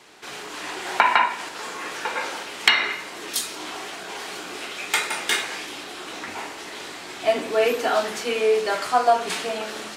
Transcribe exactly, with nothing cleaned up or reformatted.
And wait until the color became